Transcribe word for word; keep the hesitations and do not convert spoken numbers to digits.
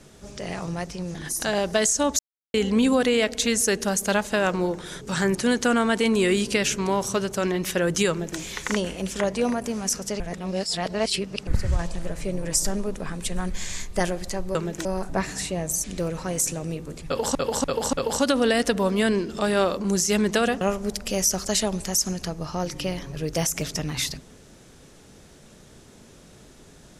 آمدیم به حساب علمی واره یک چیز تو از طرف امو پهنتونتان آمدین یا ای که شما خودتان انفرادی آمدین؟ نه انفرادی آمدیم از خاطر ردرشی به اتنوگرافی نورستان بود و همچنان در رابطه با بخشی از دوره‌های اسلامی بودیم. خود ولایت بامیان آیا موزیم داره؟ قرار بود که ساختش متاسفانه تا به حال که روی دست گرفته نشده.